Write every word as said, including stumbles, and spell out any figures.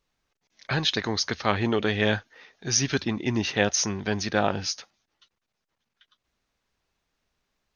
Ansteckungsgefahr hin oder her, sie wird ihn innig herzen, wenn sie da ist.